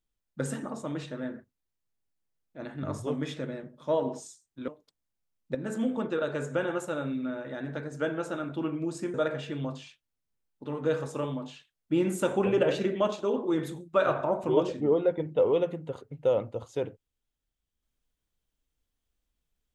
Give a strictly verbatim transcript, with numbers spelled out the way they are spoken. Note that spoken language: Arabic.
بس احنا اصلا مش تمام. يعني احنا اصلا بالظبط. مش تمام خالص. اللي هو ده الناس ممكن تبقى كسبانه مثلا، يعني انت كسبان مثلا طول الموسم بقالك عشرين ماتش، وتروح جاي خسران ماتش، بينسى كل ال والله. عشرين ماتش دول ويمسكوك بقى يقطعوك في بيقول الماتش دي. بيقول لك انت بيقول لك انت انت انت خسرت.